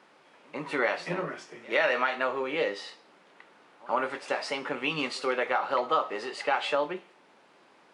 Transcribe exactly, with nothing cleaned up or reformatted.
Interesting. Interesting. Yeah, they might know who he is. I wonder if it's that same convenience store that got held up. Is it Scott Shelby?